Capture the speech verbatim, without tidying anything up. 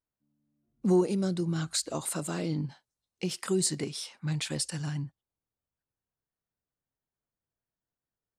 Wo immer du magst auch verweilen, ich grüße dich, mein Schwesterlein.